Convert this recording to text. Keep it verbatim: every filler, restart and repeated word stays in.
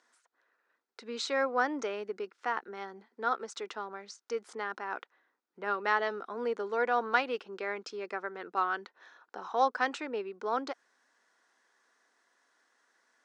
To be sure, one day the big fat man, not Mister Chalmers, did snap out, "No, madam, only the Lord Almighty can guarantee a government bond. The whole country may be blown to